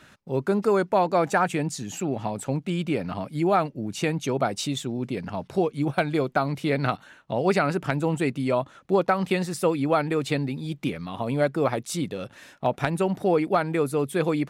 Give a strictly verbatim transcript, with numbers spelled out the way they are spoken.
我跟各位报告加权指数哈，从低点哈一万五千九百七十五点哈破一万六当天哈哦，我讲的是盘中最低哦，不过当天是收一万六千零一点嘛哈，因为各位还记得哦，盘中破一万六之后，最后一